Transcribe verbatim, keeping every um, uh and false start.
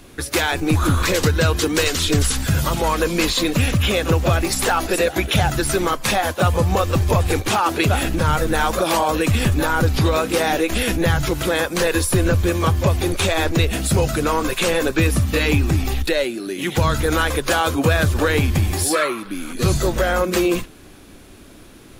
Guide me through parallel dimensions. I'm on a mission, can't nobody stop it. Every cat that's in my path, I'm a motherfucking pop it. Not an alcoholic, not a drug addict. Natural plant medicine up in my fucking cabinet. Smoking on the cannabis daily, daily. You barking like a dog who has rabies, rabies. Look around me,